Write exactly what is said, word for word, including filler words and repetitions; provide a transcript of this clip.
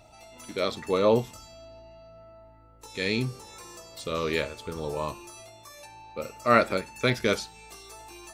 twenty twelve game. So yeah, it's been a little while. But alright, th thanks guys.